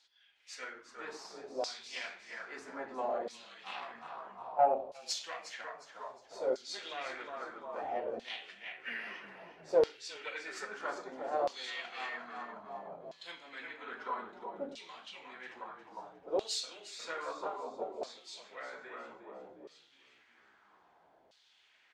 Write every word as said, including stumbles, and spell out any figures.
So this is, yeah, yeah, is the midline um, of the structure. So the midline of the head and neck. So, so it's interesting how the um, temporomandibular joint pretty much on the midline. But also, so a lot of where the